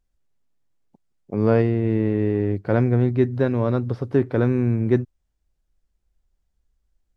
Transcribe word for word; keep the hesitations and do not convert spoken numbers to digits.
والله كلام جميل جدا، وانا اتبسطت بالكلام جدا.